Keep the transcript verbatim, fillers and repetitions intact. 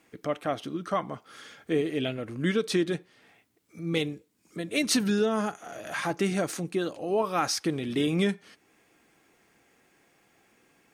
podcastet udkommer, øh, eller når du lytter til det. Men, men indtil videre har det her fungeret overraskende længe.